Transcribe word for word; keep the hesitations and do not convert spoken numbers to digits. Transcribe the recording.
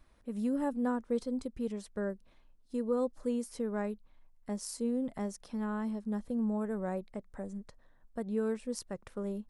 If you have not written to Petersburg, you will please to write as soon as can. I have nothing more to write at present, but yours respectfully,